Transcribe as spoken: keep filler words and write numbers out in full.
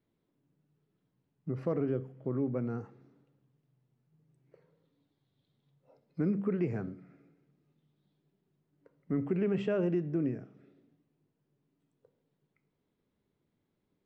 نفرق قلوبنا من كل هم، من كل مشاغل الدنيا،